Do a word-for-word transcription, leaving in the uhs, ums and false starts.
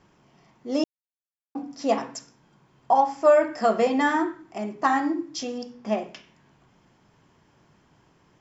Lim Wong Keat, Orfeur Cavenagh and Tan Chee Teck.